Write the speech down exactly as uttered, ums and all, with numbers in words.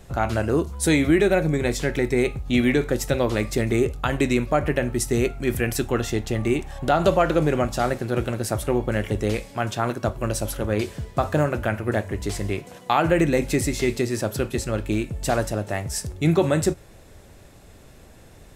కారణాలు. సో ఈ వీడియో కనుక మీకు నచ్చినట్లయితే ఈ వీడియో ఖచ్చితంగా ఒక లైక్ చేయండి అండ్ ఇది ఇంపార్టెంట్ అనిపిస్తే మీ ఫ్రెండ్స్కి కూడా షేర్ చేయండి. దాంతో పాటుగా మీరు మన ఛానల్కి ఇంతవరకు కనుక సబ్స్క్రైబ్ అయినట్లయితే మన ఛానల్కి తప్పకుండా సబ్స్క్రైబ్ అయ్యి పక్కనే ఉన్న గంట కూడా యాక్టివేట్ చేసేయండి. ఆల్రెడీ లైక్ చేసి షేర్ చేసి సబ్స్క్రైబ్ చేసిన వారికి చాలా చాలా థ్యాంక్స్. ఇంకో మంచి